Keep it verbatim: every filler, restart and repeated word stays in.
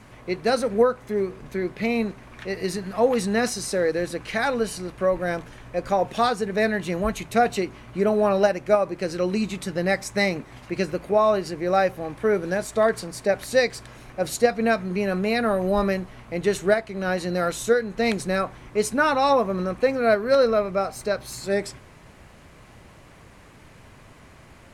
It doesn't work through through pain. It isn't always necessary. There's a catalyst to the program called positive energy, and once you touch it, you don't want to let it go because it'll lead you to the next thing, because the qualities of your life will improve. And that starts in step six of stepping up and being a man or a woman and just recognizing there are certain things. Now, it's not all of them, and the thing that I really love about step six